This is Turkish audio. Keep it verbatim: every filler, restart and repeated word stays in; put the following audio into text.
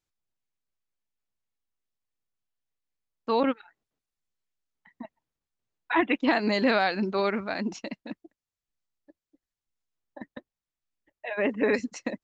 Doğru. Ben de kendini ele verdin. Doğru bence. Evet, evet.